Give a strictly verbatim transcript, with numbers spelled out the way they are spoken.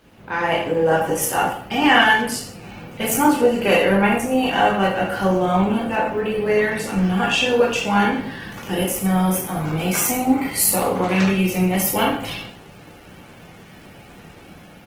I love this stuff, and it smells really good. It reminds me of like a cologne that Rudy wears. I'm not sure which one, but it smells amazing. So we're going to be using this one.